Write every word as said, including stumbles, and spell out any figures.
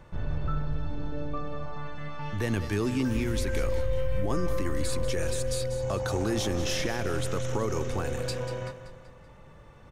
Then a billion years ago, one theory suggests a collision shatters the protoplanet.